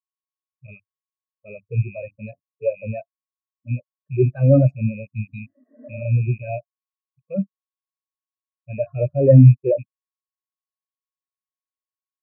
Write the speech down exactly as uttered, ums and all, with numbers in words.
Nah, walaupun di balik banyak ya banyak banyak rintangan lah sebenarnya tinggi. Namanya juga apa? Ada hal-hal yang tidak